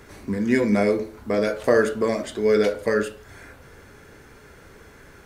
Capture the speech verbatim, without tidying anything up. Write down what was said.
I mean, you'll know by that first bunch, the way that first